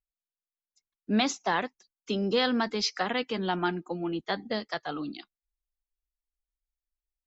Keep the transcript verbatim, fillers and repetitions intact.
Més tard tingué el mateix càrrec en la Mancomunitat de Catalunya.